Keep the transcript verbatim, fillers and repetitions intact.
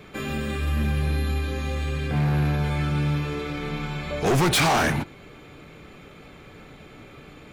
Over time,